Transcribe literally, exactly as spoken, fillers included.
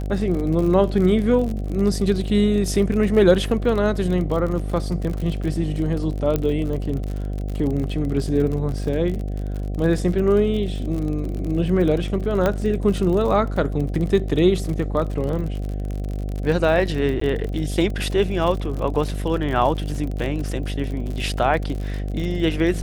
assim, no, no alto nível, no sentido que sempre nos melhores campeonatos, né? Embora não faça um tempo que a gente precise de um resultado aí, né? Que, que um time brasileiro não consegue. Mas é sempre nos, nos melhores campeonatos e ele continua lá, cara, com trinta e três, trinta e quatro anos. Verdade, e, e sempre esteve em alto, igual você falou, né, em alto desempenho, sempre esteve em destaque, e às vezes